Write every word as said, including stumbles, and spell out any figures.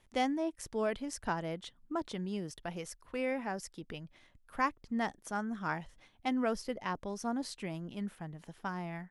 Then they explored his cottage, much amused by his queer housekeeping, cracked nuts on the hearth, and roasted apples on a string in front of the fire.